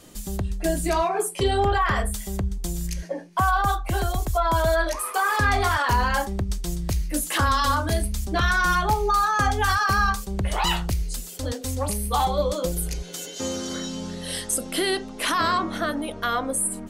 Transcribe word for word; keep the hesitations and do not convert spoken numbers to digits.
Cause you're as cute as an old coupon expired. Cause karma's not a liar. Just live results. So keep calm, honey, I'm a